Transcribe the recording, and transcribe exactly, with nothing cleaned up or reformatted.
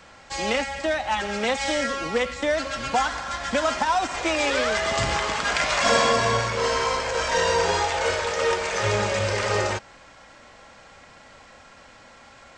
Mister and Missus Richard Buck Filipowski.